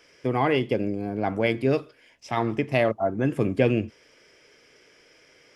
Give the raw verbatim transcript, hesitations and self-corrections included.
Tôi nói đi chừng làm quen trước, xong tiếp theo là đến phần chân.